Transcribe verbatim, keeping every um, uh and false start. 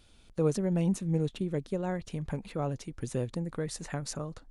There was a remains of military regularity and punctuality preserved in the grocer's household.